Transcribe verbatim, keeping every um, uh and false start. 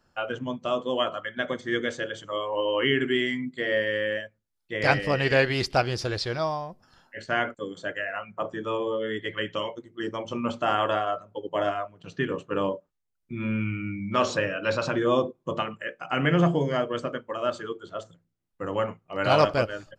ha desmontado todo. Bueno, también le ha coincidido que se lesionó Irving, que, que... que Anthony Davis también se lesionó. Exacto, o sea que era un partido y que Klay, que Klay Thompson no está ahora tampoco para muchos tiros, pero mmm, no sé, les ha salido total, al menos a jugar por esta temporada ha sido un desastre. Pero bueno, a ver claro, ahora pero, con el...